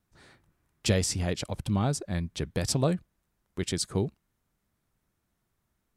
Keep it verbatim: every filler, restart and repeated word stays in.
J C H Optimize and Jebetalo, which is cool.